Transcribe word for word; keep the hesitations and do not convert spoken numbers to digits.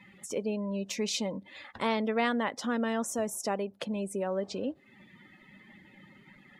in nutrition. And around that time, I also studied kinesiology.